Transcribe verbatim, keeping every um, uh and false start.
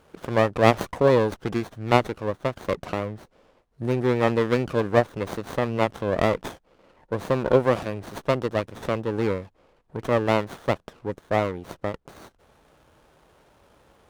from our glass coils produced magical effects at times, lingering on the wrinkled roughness of some natural arch, or some overhang suspended like a chandelier, which our lamps flecked with fiery sparks.